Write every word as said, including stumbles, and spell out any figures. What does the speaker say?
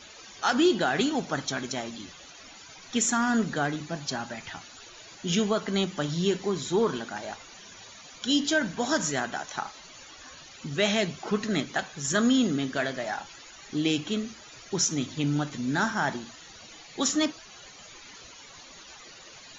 अभी गाड़ी ऊपर चढ़ जाएगी। किसान गाड़ी पर जा बैठा। युवक ने पहिए को जोर लगाया। कीचड़ बहुत ज्यादा था। वह घुटने तक जमीन में गड़ गया, लेकिन उसने हिम्मत न हारी। उसने